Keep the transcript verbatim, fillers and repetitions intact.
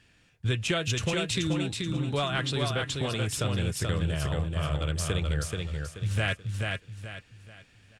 The judge, the twenty-two, twenty-two, twenty-two, well, actually, well, it was about twenty-some minutes ago now, now uh, that I'm sitting uh, here, sitting here, that, that, that, that,